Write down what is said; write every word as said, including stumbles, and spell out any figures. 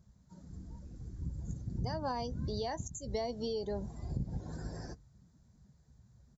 давай я в тебя верю